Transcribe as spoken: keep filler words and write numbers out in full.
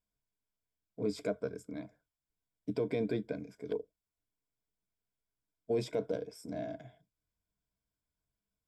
美味しかったですね。伊藤健と行ったんですけど、美味しかったですね。